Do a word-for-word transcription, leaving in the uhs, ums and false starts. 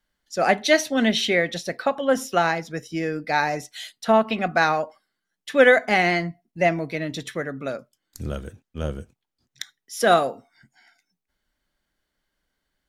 So I just want to share just a couple of slides with you guys talking about Twitter, and then we'll get into Twitter Blue. Love it. Love it. So